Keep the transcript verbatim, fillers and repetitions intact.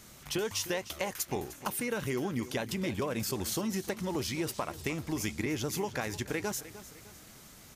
ChurchTech Expo. A feira reúne o que há de melhor em soluções e tecnologias para templos, igrejas, locais de pregação.